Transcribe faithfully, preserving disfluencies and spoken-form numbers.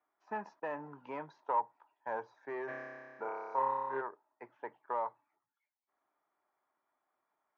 Since then, GameStop has faced the software et cetera